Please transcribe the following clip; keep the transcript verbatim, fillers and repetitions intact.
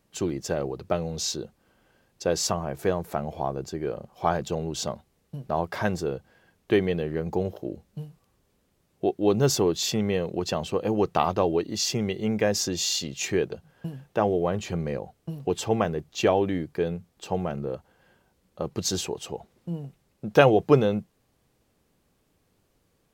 助理在我的办公室，在上海非常繁华的这个淮海中路上，嗯、然后看着对面的人工湖。嗯、我我那时候心里面我讲说，哎，我达到我心里面应该是喜鹊的，嗯、但我完全没有，嗯、我充满了焦虑跟充满了呃不知所措。嗯，但我不能